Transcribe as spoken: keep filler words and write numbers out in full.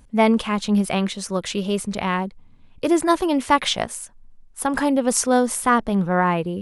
Then, catching his anxious look, she hastened to add, "It is nothing infectious. Some kind of a slow, sapping variety.